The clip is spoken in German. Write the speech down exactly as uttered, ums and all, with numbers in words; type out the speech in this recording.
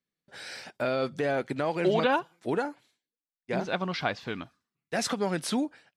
Äh, wer genauere Oder? Oder? Ja. Das ist einfach nur Scheißfilme. Das kommt noch hinzu.